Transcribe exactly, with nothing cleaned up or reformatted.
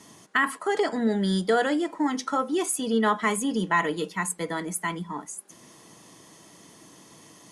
افکار عمومی دارای کنجکاوی سیری ناپذیری برای کسب دانستنی‌هاست.